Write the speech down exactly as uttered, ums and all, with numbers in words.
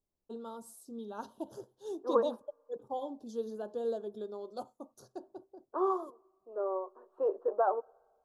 tellement similaires que des Oui. fois, je me trompe puis je les appelle avec le nom de l'autre. Oh! Non, c'est c'est bah, on